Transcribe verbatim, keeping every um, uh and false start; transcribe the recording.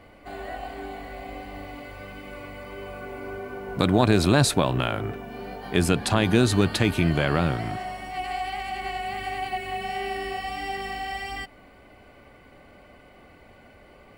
But what is less well known is that tigers were taking their own.